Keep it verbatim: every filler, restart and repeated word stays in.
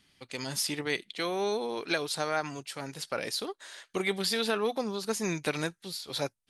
Lo que más sirve, yo la usaba mucho antes para eso, porque pues sí, o sea, luego cuando buscas en internet, pues, o sea,